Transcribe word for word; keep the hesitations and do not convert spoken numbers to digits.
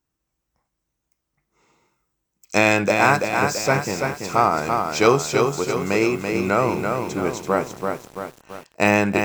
And at the second time Joseph was made known to his brethren, and